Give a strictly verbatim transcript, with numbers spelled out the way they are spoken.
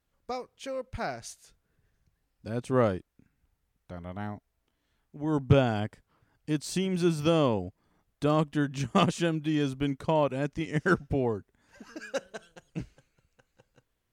about your past. That's right. Da-da-da. We're back. It seems as though Doctor Josh M D has been caught at the airport.